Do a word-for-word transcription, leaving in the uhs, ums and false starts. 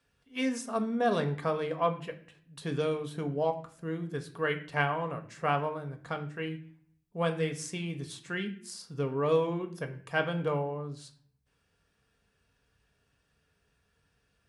is a melancholy object to those who walk through this great town or travel in the country when they see the streets, the roads, and cabin doors